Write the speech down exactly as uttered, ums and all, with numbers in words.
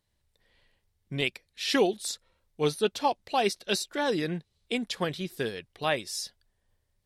Nick Schultz was the top-placed Australian in twenty-third place.